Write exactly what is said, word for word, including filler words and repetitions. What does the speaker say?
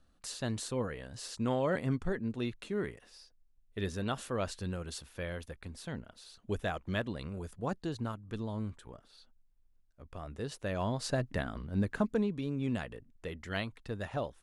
censorious, nor impertinently curious. It is enough for us to notice affairs that concern us, without meddling with what does not belong to us. Upon this they all sat down, and the company being united, they drank to the health